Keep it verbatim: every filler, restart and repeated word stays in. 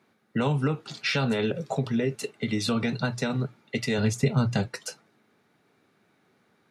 L'enveloppe charnelle complète et les organes internes étaient restés intacts.